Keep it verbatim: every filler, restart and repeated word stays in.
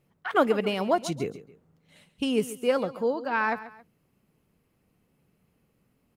I don't give a damn what you do. He is still a cool guy.